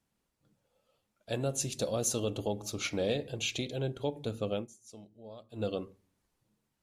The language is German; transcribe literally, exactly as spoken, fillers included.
Ändert sich der äußere Druck zu schnell, entsteht eine Druckdifferenz zum Ohrinneren.